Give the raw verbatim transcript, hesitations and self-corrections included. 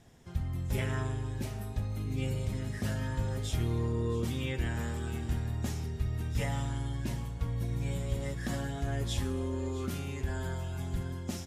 Я не хочу умирать, я не хочу умирать.